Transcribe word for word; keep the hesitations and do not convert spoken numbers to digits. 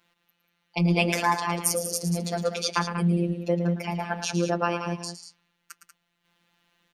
Eine Lenkradheizung ist im Winter wirklich angenehm, wenn man keine Handschuhe dabei hat.